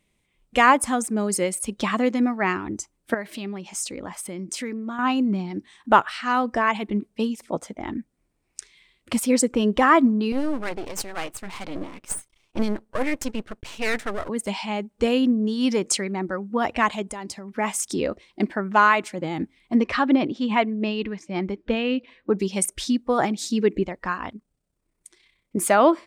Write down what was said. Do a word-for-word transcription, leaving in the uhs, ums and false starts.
God tells Moses to gather them around for a family history lesson, to remind them about how God had been faithful to them. Because here's the thing, God knew where the Israelites were headed next. And in order to be prepared for what was ahead, they needed to remember what God had done to rescue and provide for them, and the covenant he had made with them, that they would be his people and he would be their God. And so